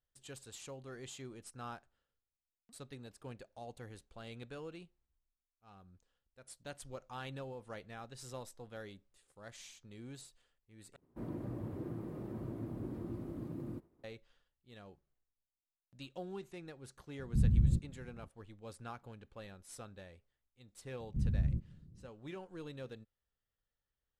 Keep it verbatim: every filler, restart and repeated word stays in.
it's just a shoulder issue. It's not something that's going to alter his playing ability. Um, that's that's what I know of right now. This is all still very fresh news. He was, you know, the only thing that was clear was that he was injured enough where he was not going to play on Sunday until today. So we don't really know the